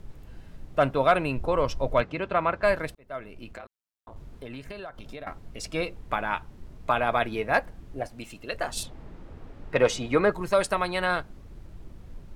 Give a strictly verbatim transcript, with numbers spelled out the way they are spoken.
Tanto Garmin, Coros o cualquier otra marca es respetable y cada uno elige la que quiera. Es que para, para variedad, las bicicletas. Pero si yo me he cruzado esta mañana